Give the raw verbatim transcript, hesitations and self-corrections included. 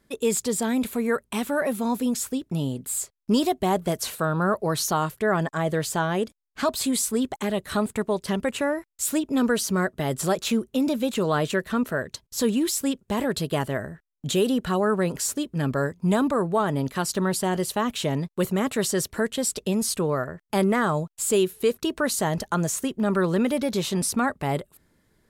is designed for your ever-evolving sleep needs. Need a bed that's firmer or softer on either side? Helps you sleep at a comfortable temperature? Sleep Number Smart Beds let you individualize your comfort, so you sleep better together. J D Power ranks Sleep Number number one in customer satisfaction with mattresses purchased in-store. And now, save fifty percent on the Sleep Number Limited Edition Smart Bed